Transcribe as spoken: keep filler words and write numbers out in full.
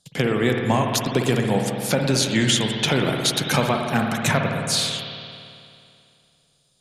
period marked the beginning of Fender's use of Tolacs to cover amp cabinets.